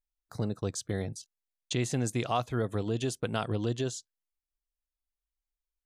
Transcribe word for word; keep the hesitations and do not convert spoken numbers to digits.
clinical experience. Jason is the author of Religious But Not Religious,